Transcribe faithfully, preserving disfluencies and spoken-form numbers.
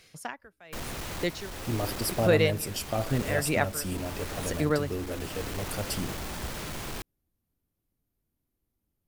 Die Macht des Parlaments entsprach nun erstmals jener der Parlamente bürgerlicher Demokratien.